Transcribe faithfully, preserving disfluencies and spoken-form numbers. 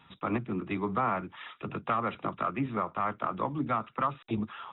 par nepilngadīgo bērnu. Tad tā vairs nav tāda izvēle, tā ir tāda obligāta prasība.